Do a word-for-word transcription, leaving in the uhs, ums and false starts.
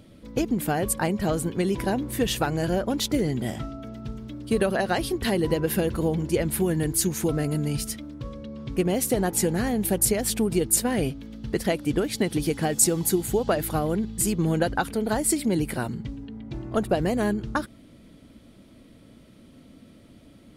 Ebenfalls tausend Milligramm für Schwangere und Stillende. Jedoch erreichen Teile der Bevölkerung die empfohlenen Zufuhrmengen nicht. Gemäß der nationalen Verzehrsstudie zwei beträgt die durchschnittliche Calciumzufuhr bei Frauen siebenhundertachtunddreißig Milligramm und bei Männern